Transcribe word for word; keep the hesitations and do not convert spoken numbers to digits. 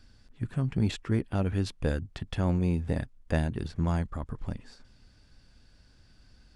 You come to me straight out of his bed to tell me that that is my proper place.